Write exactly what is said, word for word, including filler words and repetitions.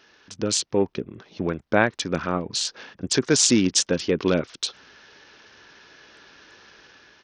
Thus spoken, he went back to the house and took the seeds that he had left.